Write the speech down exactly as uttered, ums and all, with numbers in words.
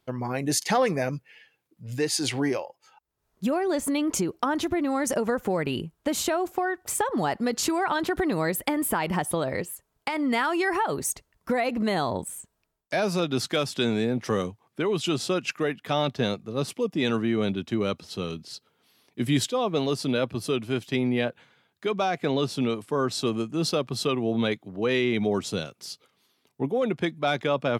Their mind is telling them this is real. You're listening to Entrepreneurs Over forty, the show for somewhat mature entrepreneurs and side hustlers. And now your host, Greg Mills. As I discussed in the intro, there was just such great content that I split the interview into two episodes. If you still haven't listened to episode fifteen yet, go back and listen to it first so that this episode will make way more sense. We're going to pick back up after